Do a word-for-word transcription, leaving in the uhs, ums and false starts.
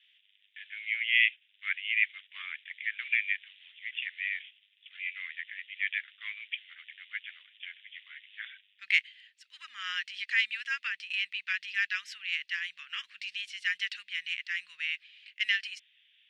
လူမျိုးရေးပါတီတွေမပါတကယ်လုံးနေတဲ့သူကိုရွေးချယ်မယ်ဆိုရင်တော့ရခိုင်ပြည်နယ်တဲ့အကောင်းဆုံးဖြစ်မှာလို့ဒီလိုပဲကျွန်တော်အကြံပြုချင်ပါတယ်ခင်ဗျာဟုတ်ကဲ့ဥပမာဒီရခိုင်မျိုးသားပါတီ A N P ပါတီကတောင်းဆိုတဲ့အတိုင်းပေါ့နော်အခုဒီနေ့ကြေညာချက်ထုတ်ပြန်တဲ့အတိုင်းကိုပဲ N L D